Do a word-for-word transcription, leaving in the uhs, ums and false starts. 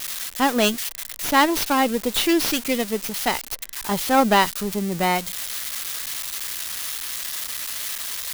At length, satisfied with the true secret of its effect, I fell back within the bed.